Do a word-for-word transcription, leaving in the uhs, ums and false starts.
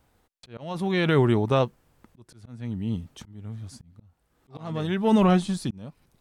영화 소개를 우리 오답 노트 선생님이 준비를 해주셨으니까 그거 아, 한번 네. 일본어로 하실 수 있나요?